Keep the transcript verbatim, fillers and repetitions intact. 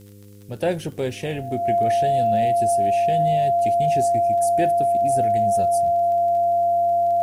Мы также поощряли бы приглашение на эти совещания технических экспертов из организаций.